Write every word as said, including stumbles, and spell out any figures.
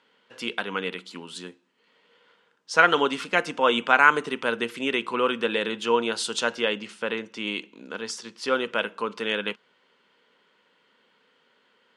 a rimanere chiusi. Saranno modificati poi i parametri per definire i colori delle regioni associati ai differenti restrizioni per contenere le